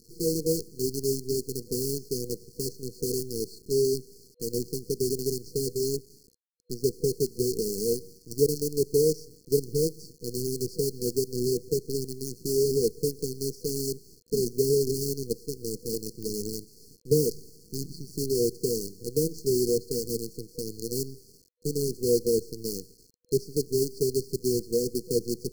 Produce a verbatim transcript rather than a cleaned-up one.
part of it. Maybe they're like in a band, they're in a professional setting or a school, and they think that they're going to get in trouble. This is a perfect gateway, right? You get them in with this, get them hooked, and then all of a sudden they're getting a little purple underneath here, a little pink on this side, so they go around in the football part of the other hand. But you can see where it's going. Eventually they'll start having some fun, and then who knows where it goes from there. This is a great service to do as well because it's a